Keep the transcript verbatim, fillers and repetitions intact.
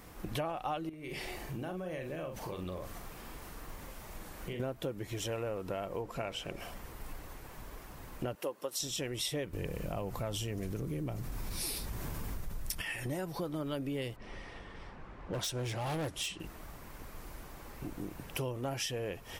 Da, ali nama je neophodno, i na to bih želeo da ukažem, na to podsjećam i sebe, a ukazujem i drugima, neophodno nam je osvežavati to naše